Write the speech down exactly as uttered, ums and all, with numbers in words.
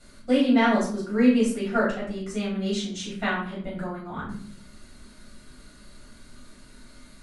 Lady Malice was grievously hurt at the examination she found had been going on.